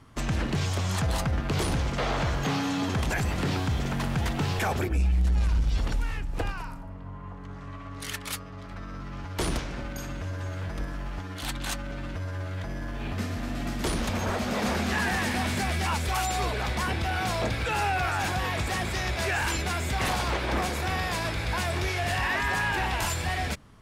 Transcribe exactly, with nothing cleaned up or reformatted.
Coprimi.